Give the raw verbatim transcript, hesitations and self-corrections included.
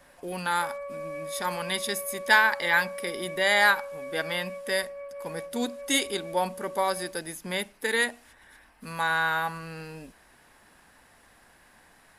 una, diciamo, necessità e anche idea, ovviamente, come tutti, il buon proposito di smettere, ma mh,